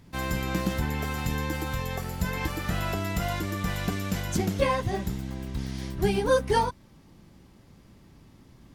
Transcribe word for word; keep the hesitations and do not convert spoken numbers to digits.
Together we will go.